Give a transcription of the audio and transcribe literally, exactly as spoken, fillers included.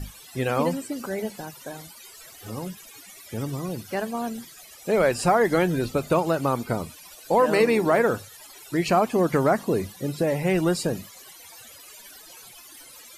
You know? He doesn't seem great at that, though. Well, get him on. Get him on. Anyway, sorry you're going through this, but don't let Mom come. Or no. maybe write her. Reach out to her directly and say, hey, listen.